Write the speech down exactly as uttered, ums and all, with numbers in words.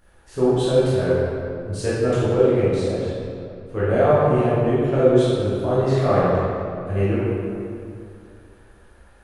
thought so too, and said not a word against it, for now he had new clothes of the finest kind, and he looked